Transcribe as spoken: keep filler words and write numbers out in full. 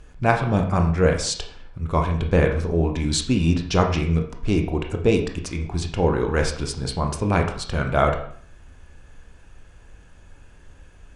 Latimer undressed and got into bed with all due speed, judging that the pig would abate its inquisitorial restlessness once the light was turned out.